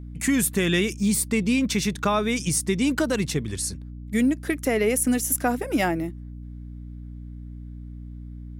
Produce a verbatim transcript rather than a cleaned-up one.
iki yüz T L'ye istediğin çeşit kahveyi istediğin kadar içebilirsin. Günlük kırk T L'ye sınırsız kahve mi yani?